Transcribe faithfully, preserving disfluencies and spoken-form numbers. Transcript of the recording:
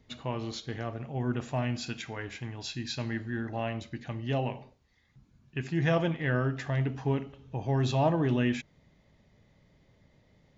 cause us to have an overdefined situation. You'll see some of your lines become yellow. If you have an error trying to put a horizontal relation